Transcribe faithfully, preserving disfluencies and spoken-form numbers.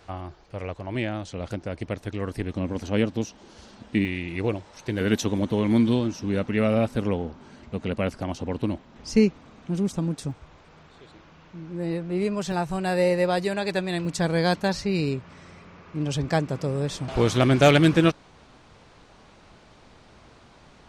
para la economía. O sea, la gente de aquí parece que lo recibe con los brazos abiertos y, y bueno, pues tiene derecho, como todo el mundo, en su vida privada a hacer lo, lo que le parezca más oportuno. Sí, nos gusta mucho. Sí, sí. Eh, vivimos en la zona de, de Bayona, que también hay muchas regatas y, y nos encanta todo eso. Pues lamentablemente no.